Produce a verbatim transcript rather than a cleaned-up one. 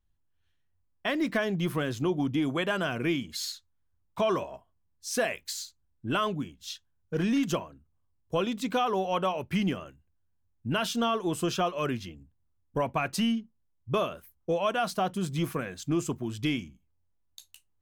Any kind difference no go dey whether na race, color, sex, language, religion, political or other opinion, national or social origin, property, birth, or other status difference no suppose dey.